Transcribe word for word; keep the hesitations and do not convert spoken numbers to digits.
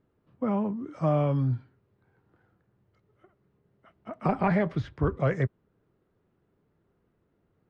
Well, um, I, I have a, a